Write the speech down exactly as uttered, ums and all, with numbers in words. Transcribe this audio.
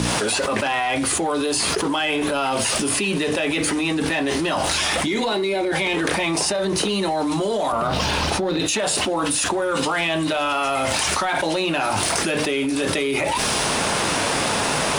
a bag for this for my uh, the feed that I get from the independent mill. You, on the other hand, are paying seventeen or more for the Chessboard Square brand uh, Crapolina that they that they